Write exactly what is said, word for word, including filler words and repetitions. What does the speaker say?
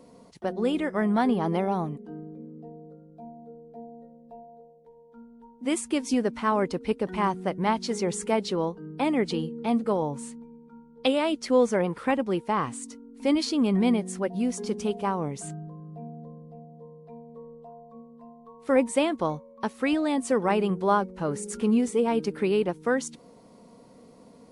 but later earn money on their own. This gives you the power to pick a path that matches your schedule, energy, and goals. A I tools are incredibly fast, finishing in minutes what used to take hours. For example, a freelancer writing blog posts can use A I to create a first